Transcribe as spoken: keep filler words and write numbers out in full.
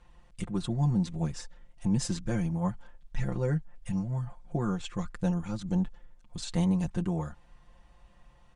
It was a woman's voice, and Missus Barrymore, paler and more horror-struck than her husband, was standing at the door.